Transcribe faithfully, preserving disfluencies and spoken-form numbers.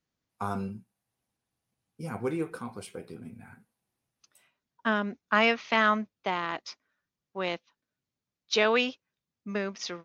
Um, yeah, what do you accomplish by doing that? Um, I have found that with Joey moves